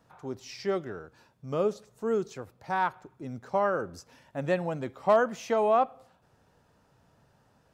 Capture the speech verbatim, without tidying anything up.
with sugar. Most fruits are packed in carbs. And then when the carbs show up,